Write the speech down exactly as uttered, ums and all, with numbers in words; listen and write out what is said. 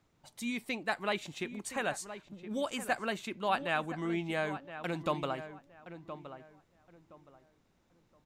Do you think that relationship will tell us what is that relationship like now with Mourinho and Ndombele?